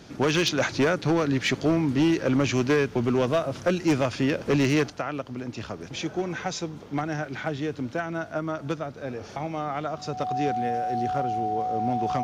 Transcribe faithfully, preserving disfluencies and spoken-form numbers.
وجيش الاحتياط هو اللي باش يقوم بالمجهودات وبالوظائف الإضافية اللي هي تتعلق بالانتخابات، باش يكون حسب معناها الحاجيات نتاعنا، أما بضعة آلاف هما على أقصى تقدير اللي خرجوا منذ